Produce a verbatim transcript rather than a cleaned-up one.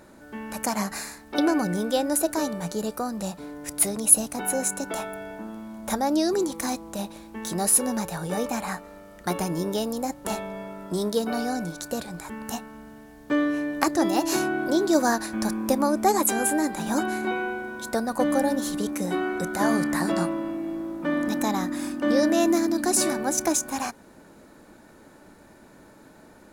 だから今も人間の世界に紛れ込んで普通に生活をしてて、たまに海に帰って気の済むまで泳いだらまた人間になって人間のように生きてるんだって。あとね、人魚はとっても歌が上手なんだよ。人の心に響く歌を歌うの。だから有名なあの歌手はもしかしたら